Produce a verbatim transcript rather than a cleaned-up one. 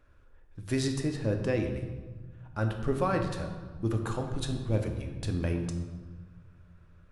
visited her daily, and provided her with a competent revenue to maintain.